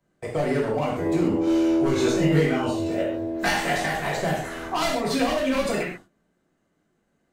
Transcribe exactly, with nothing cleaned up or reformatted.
I thought he ever wanted to do was just invade Mouse's head. I want to see how many notes I can